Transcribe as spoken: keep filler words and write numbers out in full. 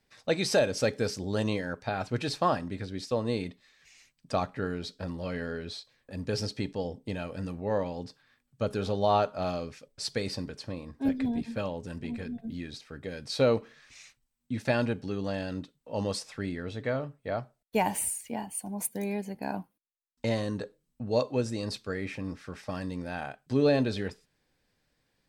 like you said, it's like this linear path, which is fine because we still need doctors and lawyers and business people, you know, in the world. But there's a lot of space in between that mm-hmm. could be filled and be mm-hmm. good, used for good. So you founded Blueland almost three years ago. Yeah. Yes. Yes. Almost three years ago. And what was the inspiration for finding that? Blueland is your